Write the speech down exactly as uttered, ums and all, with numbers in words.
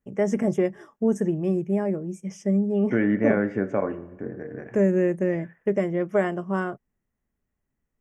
但是感觉屋子里面一定要有一些声音。对，一定要有一些噪音，对对对。对对对，就感觉不然的话，